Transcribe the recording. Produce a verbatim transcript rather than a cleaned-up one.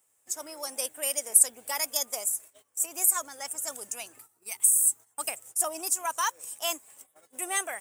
Told me when they created this, so you gotta get this. See, this is how Maleficent would drink. Yes. Okay, so we need to wrap up, and remember,